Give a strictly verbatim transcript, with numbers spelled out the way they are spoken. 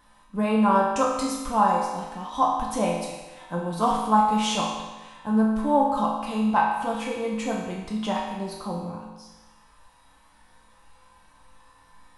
Reynard dropped his prize like a hot potato and was off like a shot, and the poor cock came back fluttering and trembling to Jack and his comrades.